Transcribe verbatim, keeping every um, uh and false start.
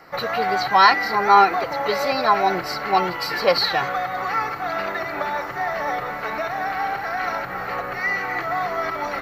took you this way because I know it gets busy and I wanted, wanted to test you.